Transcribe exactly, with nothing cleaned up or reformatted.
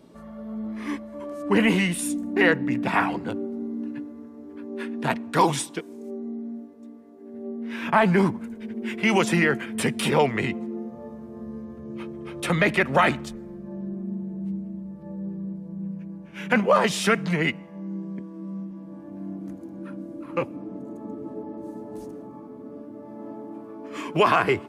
when he stared me down. That ghost. I knew he was here to kill me. To make it right. And why shouldn't he? Why?